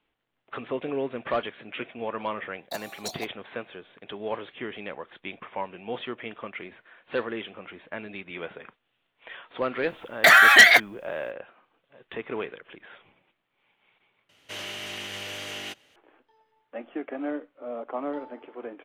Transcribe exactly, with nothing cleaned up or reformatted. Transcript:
Consulting roles in projects in drinking water monitoring and implementation of sensors into water security networks being performed in most European countries, several Asian countries, and indeed the U S A. So Andreas, I'd like you to uh, take it away there, please. Thank you, Connor. Uh, Connor, thank you for the introduction.